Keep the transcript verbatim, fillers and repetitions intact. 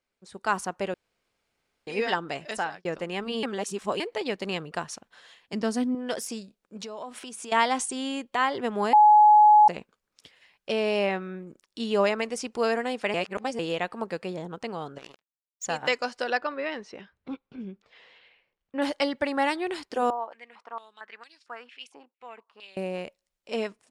en su casa, pero mi Iba, plan B, ¿sabes? Yo exacto. tenía mi, si fue oyente, yo tenía mi casa. Entonces, no, si yo oficial así, tal, me mueve. em, y obviamente sí pude ver una diferencia. Creo que y era como que, ok, ya no tengo dónde ir. O ¿Y sea, te costó la convivencia? Nue- el primer año nuestro, de nuestro matrimonio fue difícil porque eh,